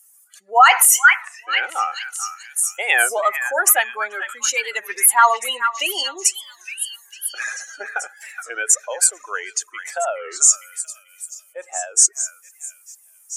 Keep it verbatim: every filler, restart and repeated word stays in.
What? What? Yeah. And, well, of course I'm going to appreciate it if it is Halloween-themed. And it's also great because it has